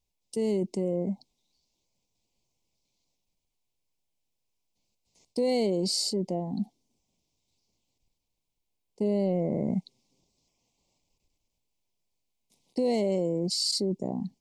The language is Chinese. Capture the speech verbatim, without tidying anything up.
对对对，是的，对对，是的。